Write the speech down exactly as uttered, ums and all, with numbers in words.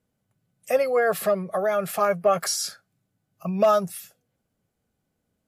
anywhere from around five bucks a month